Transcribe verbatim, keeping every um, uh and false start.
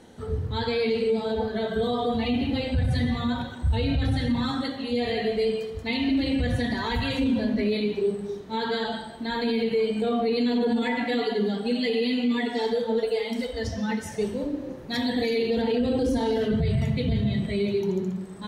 ಹಾಗೆ ಹೇಳಿದ್ರು ಅದರ block ninety five percent mark five percent ಮಾತ್ರ ಕ್ಲಿಯರ್ ಆಗಿದೆ, ನೈಂಟಿ ಫೈವ್ ಪರ್ಸೆಂಟ್ ಹಾಗೇ ಉಂಟಂತ ಹೇಳಿದ್ರು. ಆಗ ನಾನು ಹೇಳಿದೆ ಏನಾದರೂ ಮಾಡಲಿಕ್ಕೆ ಆಗೋದಿಲ್ಲ, ಇಲ್ಲ ಏನು ಮಾಡಲಿಕ್ಕಾದ್ರೂ ಅವರಿಗೆ ಆಂಜಿಯೋಪ್ಲಾಸ್ಟಿ ಮಾಡಿಸ್ಬೇಕು. ನನ್ನ ಹತ್ರ ಹೇಳಿದ್ರು ಐವತ್ತು ಸಾವಿರ ರೂಪಾಯಿ ಕಟ್ಟಿ ಬನ್ನಿ ಅಂತ ಹೇಳಿದ್ರು.